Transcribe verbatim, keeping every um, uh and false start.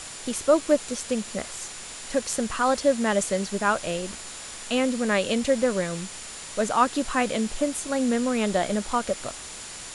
He spoke with distinctness, took some palliative medicines without aid, and when I entered the room, was occupied in penciling memoranda in a pocketbook.